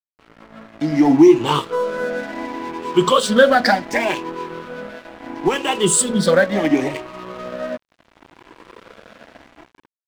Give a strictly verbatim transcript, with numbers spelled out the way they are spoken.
in your way now. Because you never can tell whether the sin is already on your head.